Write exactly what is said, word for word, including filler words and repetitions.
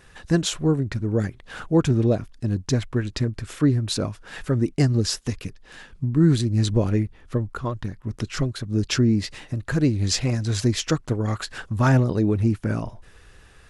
then swerving to the right or to the left in a desperate attempt to free himself from the endless thicket, bruising his body from contact with the trunks of the trees and cutting his hands as they struck the rocks violently when he fell.